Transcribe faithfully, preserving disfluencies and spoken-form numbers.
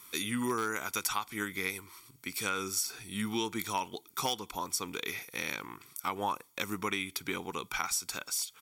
you were at the top of your game, because you will be called called upon someday, and I want everybody to be able to pass the test.